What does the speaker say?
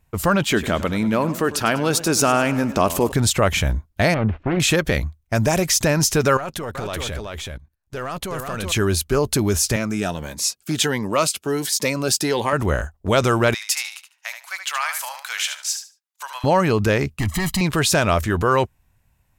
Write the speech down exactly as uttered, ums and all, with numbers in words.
a furniture company known for timeless design and thoughtful construction, and free shipping. And that extends to their outdoor collection. Outdoor collection. Their outdoor their furniture outdoor- is built to withstand the elements, featuring rust-proof stainless steel hardware, weather-ready teak, and quick-dry foam cushions. For Memorial Day, get fifteen percent off your Burrow